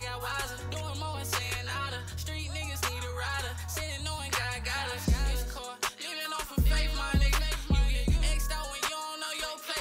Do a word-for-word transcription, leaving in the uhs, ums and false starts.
got wiser, doing more and saying nada. Street niggas need a rider, sitting knowing God got us. This car, living off of faith, my nigga. You get X'd out when you don't know your place.